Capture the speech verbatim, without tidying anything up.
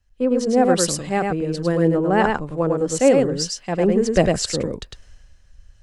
He was never so happy as when in the lap of one of the sailors, having his back stroked.